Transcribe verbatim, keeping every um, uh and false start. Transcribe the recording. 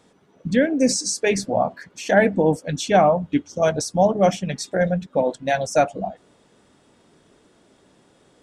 During this spacewalk, Sharipov and Chiao deployed a small Russian experiment called Nanosatellite.